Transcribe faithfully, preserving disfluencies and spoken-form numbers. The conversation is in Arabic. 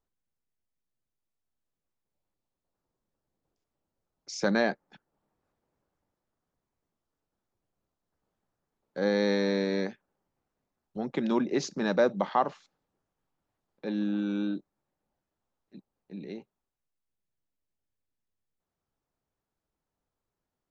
سناء. آه ممكن نقول اسم نبات بحرف ال الايه.